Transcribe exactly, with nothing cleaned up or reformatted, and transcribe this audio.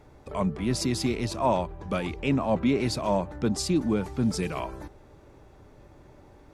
aan B C C S A by n a b s a punt co punt za.